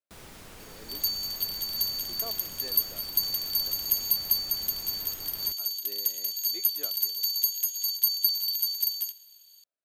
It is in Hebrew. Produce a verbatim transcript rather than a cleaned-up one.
בעיקר מזלדה. אז מיק ג'אגר.